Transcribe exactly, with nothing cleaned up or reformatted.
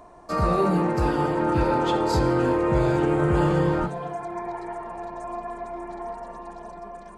Going down, yeah, just turn it right around.